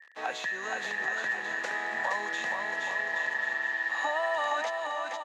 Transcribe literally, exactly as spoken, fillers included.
А человек молчит, молчит.